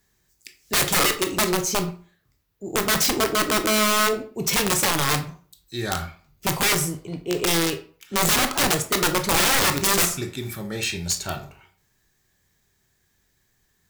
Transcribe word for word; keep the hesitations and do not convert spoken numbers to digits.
like ukuthi ukuthi uthenge sangabo yeah because eh not understand ukuthi it's public information stand